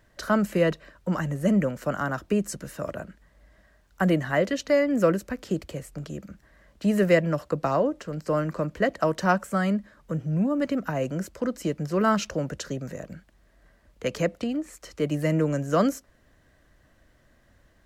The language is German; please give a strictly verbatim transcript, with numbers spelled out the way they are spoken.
Tram fährt, um eine Sendung von A nach B zu befördern. An den Haltestellen soll es Paketkästen geben. Diese werden noch gebaut und sollen komplett autark sein und nur mit dem eigens produzierten Solarstrom betrieben werden. Der C A B-Dienst, der die Sendungen sonst